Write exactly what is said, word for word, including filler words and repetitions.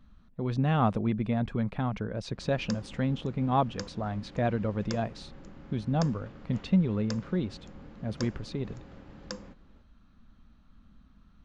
It was now that we began to encounter a succession of strange-looking objects lying scattered over the ice, whose number continually increased as we proceeded.